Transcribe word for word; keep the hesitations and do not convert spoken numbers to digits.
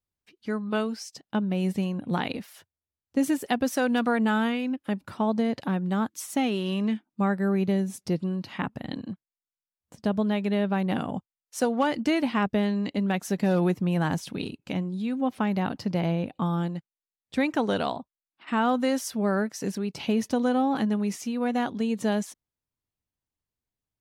your most amazing life. This is episode number nine. I've called it, I'm not saying margaritas didn't happen. It's a double negative, I know. So what did happen in Mexico with me last week? And you will find out today on Drink a Little. How this works is we taste a little and then we see where that leads us.